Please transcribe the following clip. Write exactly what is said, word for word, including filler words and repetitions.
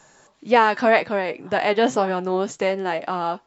ya correct correct the edges of your nose then like uh